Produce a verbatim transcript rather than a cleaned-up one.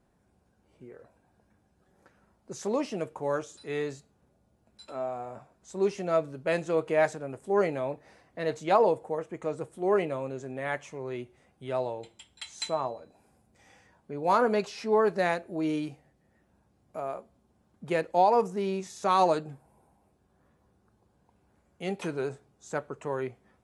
here. The solution, of course, is uh, solution of the benzoic acid and the fluorinone, and it's yellow, of course, because the fluorinone is a naturally yellow solid. We want to make sure that we uh, get all of the solid into the separatory